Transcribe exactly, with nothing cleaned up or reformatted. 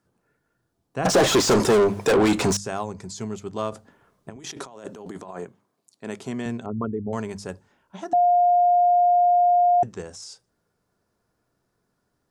That's actually something that we can sell and consumers would love, and we should call that Dolby Volume. And I came in on Monday morning and said, I had the did this.